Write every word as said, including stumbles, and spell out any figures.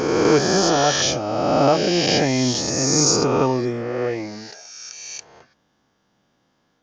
with his action, nothing changed in instability reigned.